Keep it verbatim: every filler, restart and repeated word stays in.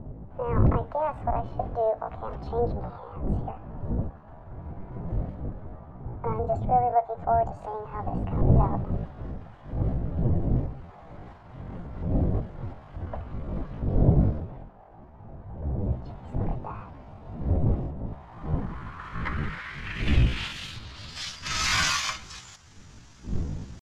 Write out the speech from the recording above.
Now, I guess what I should do, okay, I'm changing my hands here. I'm just really looking forward to seeing how this comes out. Jeez, look at that.